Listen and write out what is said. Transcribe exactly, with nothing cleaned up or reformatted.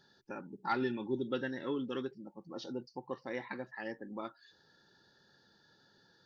أنت بتعلّي المجهود البدني أوي لدرجة إنك ما تبقاش قادر تفكّر في أي حاجة في حياتك بقى.